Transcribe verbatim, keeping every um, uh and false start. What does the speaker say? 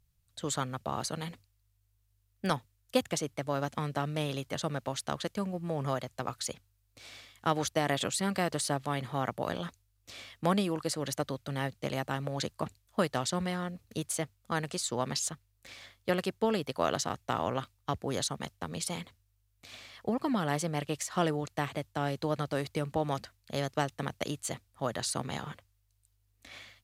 Susanna Paasonen. No, ketkä sitten voivat antaa mailit ja somepostaukset jonkun muun hoidettavaksi? Avustajaresurssi on käytössään vain harvoilla. Moni julkisuudesta tuttu näyttelijä tai muusikko hoitaa someaan itse, ainakin Suomessa. Jollakin poliitikoilla saattaa olla apuja somettamiseen. Ulkomailla esimerkiksi Hollywood-tähdet tai tuotantoyhtiön pomot eivät välttämättä itse hoida someaan.